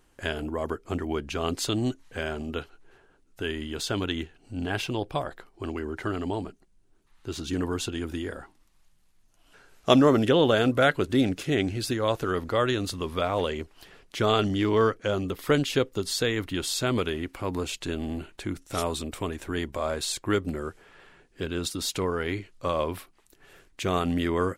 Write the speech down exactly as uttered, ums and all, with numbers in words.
and Robert Underwood Johnson and the Yosemite National Park when we return in a moment. This is University of the Air. I'm Norman Gilliland, back with Dean King. He's the author of Guardians of the Valley, John Muir, and The Friendship That Saved Yosemite, published in two thousand twenty-three by Scribner. It is the story of John Muir